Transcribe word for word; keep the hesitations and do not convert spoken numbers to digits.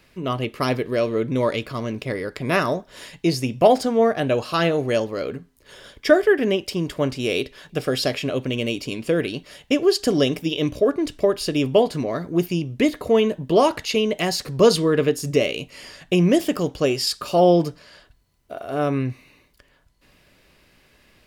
not a private railroad nor a common carrier canal, is the Baltimore and Ohio Railroad. Chartered in eighteen twenty-eight, the first section opening in eighteen thirty, it was to link the important port city of Baltimore with the Bitcoin blockchain-esque buzzword of its day, a mythical place called, um...